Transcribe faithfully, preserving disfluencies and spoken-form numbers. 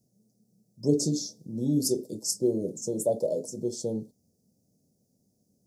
British Music Experience. So it's like an exhibition